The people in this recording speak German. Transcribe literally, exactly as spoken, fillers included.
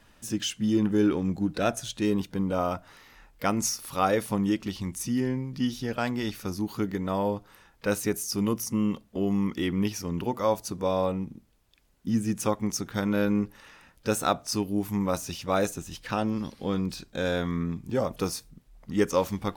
spielen will, um gut dazustehen. Ich bin da ganz frei von jeglichen Zielen, die ich hier reingehe. Ich versuche genau das jetzt zu nutzen, um eben nicht so einen Druck aufzubauen, easy zocken zu können, das abzurufen, was ich weiß, dass ich kann und ähm, ja, das jetzt auf dem Parcours